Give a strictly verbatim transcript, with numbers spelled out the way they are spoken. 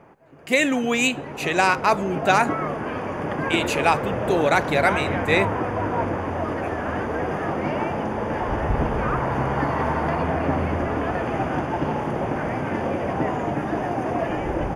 che lui ce l'ha avuta e ce l'ha tuttora, chiaramente,